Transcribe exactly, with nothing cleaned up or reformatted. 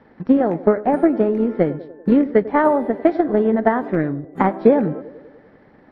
Deal for everyday usage. Use the towels efficiently in a bathroom, at gym,